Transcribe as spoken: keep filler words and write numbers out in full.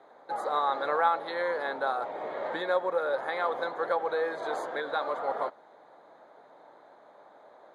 Um, and around here, and uh, being able to hang out with him for a couple of days just made it that much more comfortable.